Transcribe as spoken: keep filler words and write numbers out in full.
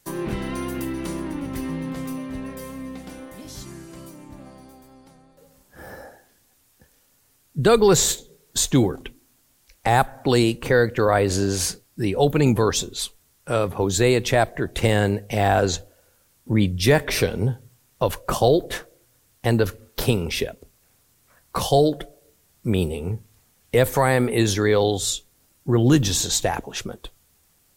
Douglas Stewart aptly characterizes the opening verses of Hosea chapter ten as rejection of cult and of kingship. Cult meaning Ephraim, Israel's religious establishment.